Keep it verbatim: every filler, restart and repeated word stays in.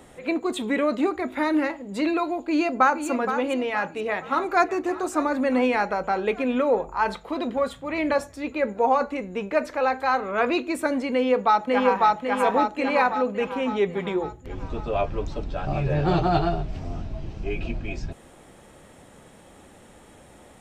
लेकिन कुछ विरोधियों के फैन हैं जिन लोगों की ये बात समझ में ही नहीं आती है। हम कहते थे तो समझ में नहीं आता था, लेकिन लो आज खुद भोजपुरी इंडस्ट्री के बहुत ही दिग्गज कलाकार रवि किशन जी ने ये बात ने ये बात ने सबूत के लिए आप लोग देखिए ये वीडियो। तो, तो आप लोग सब जान ही रहे हैं, एक ही पीस है।